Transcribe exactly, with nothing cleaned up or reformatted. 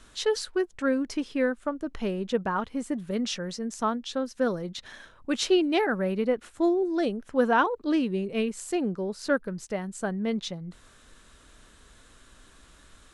Just withdrew to hear from the page about his adventures in Sancho's village, which he narrated at full length without leaving a single circumstance unmentioned.